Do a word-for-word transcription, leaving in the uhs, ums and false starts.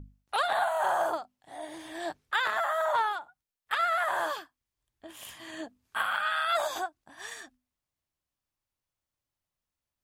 아! 아! 아! 아!